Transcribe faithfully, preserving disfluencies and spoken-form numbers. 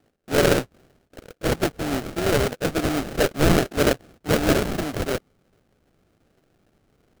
where everything is good, everything that when, when, when everything is good.